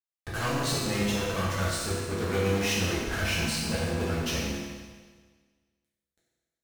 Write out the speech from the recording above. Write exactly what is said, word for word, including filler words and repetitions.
The calmness of nature contrasted with the revolutionary passions that had been unchained.